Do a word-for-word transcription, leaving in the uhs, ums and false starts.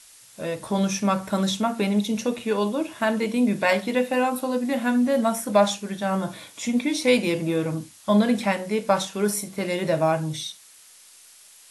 e, konuşmak, tanışmak benim için çok iyi olur. Hem dediğin gibi belki referans olabilir hem de nasıl başvuracağımı. Çünkü şey diyebiliyorum. Onların kendi başvuru siteleri de varmış.